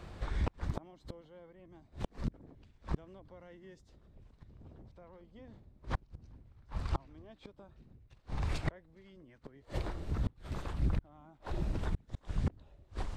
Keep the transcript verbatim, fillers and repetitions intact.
потому что уже время, давно пора есть второй гель, а у меня что-то как бы и нету их. А,